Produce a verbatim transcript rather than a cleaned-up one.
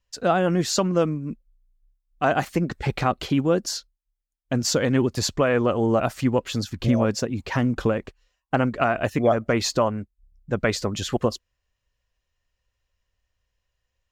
I know some of them, I, I think, pick out keywords, and so and it will display a little, a few options for keywords yeah. that you can click, and I'm, I, I think yeah. they're based on they're based on just what's